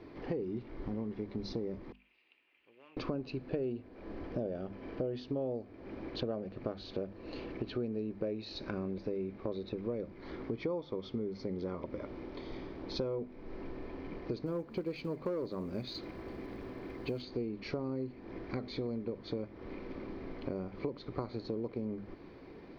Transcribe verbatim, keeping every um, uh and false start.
P, I don't know if you can see it, one twenty p, there we are, very small ceramic capacitor between the base and the positive rail, which also smooths things out a bit. So there's no traditional coils on this, just the tri-axial inductor uh, flux capacitor looking